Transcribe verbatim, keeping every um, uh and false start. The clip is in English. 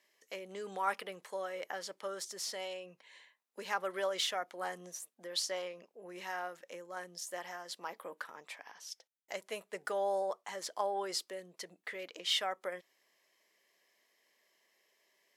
a new marketing ploy as opposed to saying we have a really sharp lens. They're saying we have a lens that has micro contrast. I think the goal has always been to create a sharper